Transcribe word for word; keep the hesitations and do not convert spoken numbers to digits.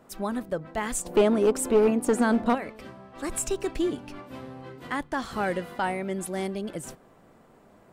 It's one of the best family experiences on Park. Let's take a peek. At the heart of Fireman's Landing is